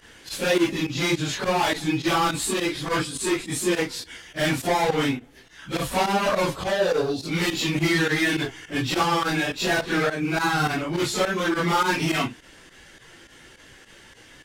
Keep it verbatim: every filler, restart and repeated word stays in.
faith in Jesus Christ in John six, verses sixty-six and following. The fire of coals mentioned here in John chapter nine will certainly remind him